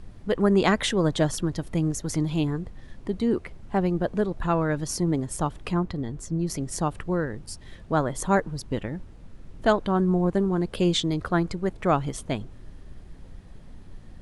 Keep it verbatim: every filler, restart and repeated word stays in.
But when the actual adjustment of things was in hand, the Duke, having but little power of assuming a soft countenance and using soft words, while his heart was bitter, felt on more than one occasion inclined to withdraw his thanks.